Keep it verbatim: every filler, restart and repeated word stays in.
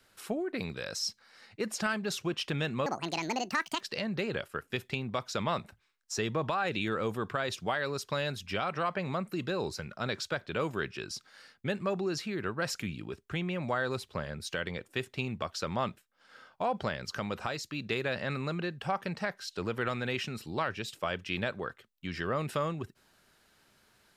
forwarding this. It's time to switch to Mint Mobile and get unlimited talk, text, and data for fifteen bucks a month. Say bye-bye to your overpriced wireless plans, jaw-dropping monthly bills, and unexpected overages. Mint Mobile is here to rescue you with premium wireless plans starting at fifteen bucks a month. All plans come with high-speed data and unlimited talk and text delivered on the nation's largest five G network. Use your own phone with